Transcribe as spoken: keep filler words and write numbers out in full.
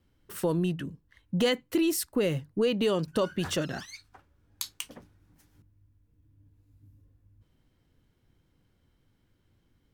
for middle get three square wey dey on top each other.